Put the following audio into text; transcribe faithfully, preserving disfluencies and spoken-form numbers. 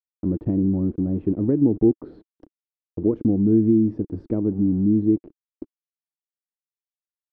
I'm retaining more information. I've read more books. I've watched more movies. I've discovered new music.